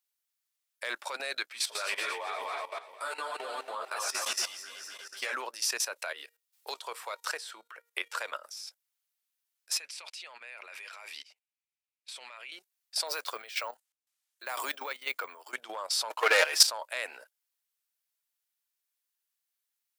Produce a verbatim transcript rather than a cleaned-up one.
Elle prenait depuis son arrivée au Havre un embonpoint assez visible qui alourdissait sa taille, autrefois très souple et très mince. Cette sortie en mer l'avait ravie. Son mari, sans être méchant, la rudoyait comme Rudouin, sans colère et sans haine.